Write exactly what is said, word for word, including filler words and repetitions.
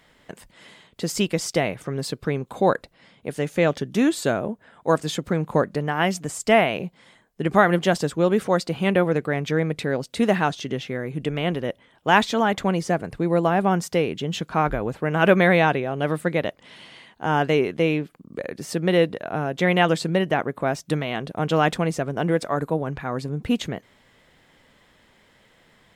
to seek a stay from the Supreme Court. If they fail to do so, or if the Supreme Court denies the stay, the Department of Justice will be forced to hand over the grand jury materials to the House Judiciary, who demanded it. Last July twenty-seventh, we were live on stage in Chicago with Renato Mariotti. I'll never forget it. Uh, they they submitted, uh, Jerry Nadler submitted that request, demand, on July twenty-seventh under its Article one powers of impeachment.